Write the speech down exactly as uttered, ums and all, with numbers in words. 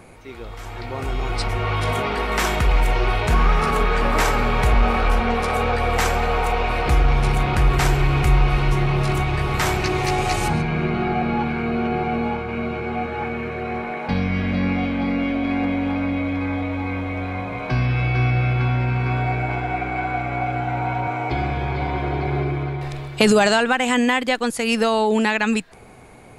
Digo, buonanotte. Eduardo Álvarez Aznar ya ha conseguido una gran victoria.